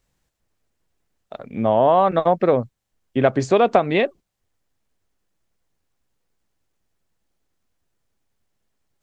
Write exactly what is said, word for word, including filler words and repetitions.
Ah, no, no, pero... ¿Y la pistola también?